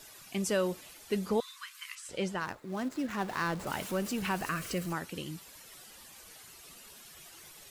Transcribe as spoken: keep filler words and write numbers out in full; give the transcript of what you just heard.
And so the goal with this is that once you have ads live, once you have active marketing,